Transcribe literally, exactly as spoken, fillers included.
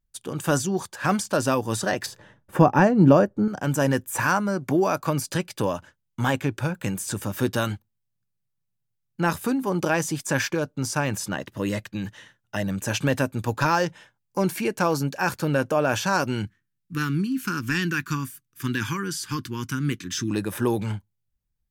und versucht, Hamstersaurus Rex vor allen Leuten an seine zahme Boa Constrictor, Michael Perkins, zu verfüttern. Nach fünfunddreißig zerstörten Science-Night-Projekten, einem zerschmetterten Pokal und viertausendachthundert Dollar Schaden war Mifa Vanderkoff von der Horace Hotwater Mittelschule geflogen.